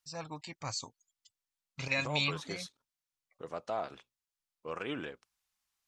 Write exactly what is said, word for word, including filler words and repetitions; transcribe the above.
Es algo que pasó. No, pero es que Realmente, es, fue fatal. Horrible.